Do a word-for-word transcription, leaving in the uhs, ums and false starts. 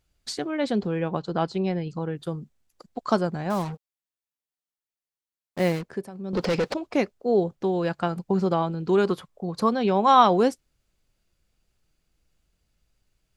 시뮬레이션 돌려가지고 나중에는 이거를 좀 극복하잖아요. 네, 그 장면도 되게 통쾌했고, 또 약간 거기서 나오는 노래도 좋고, 저는 영화 오에스티